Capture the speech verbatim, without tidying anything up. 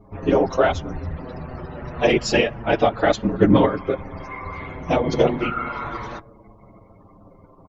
the old Craftsman. I hate to say it, I thought Craftsman were good mowers, but that one's got to be.